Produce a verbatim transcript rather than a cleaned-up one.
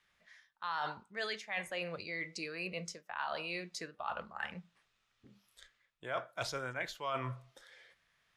um, really translating what you're doing into value to the bottom line. Yep. So the next one,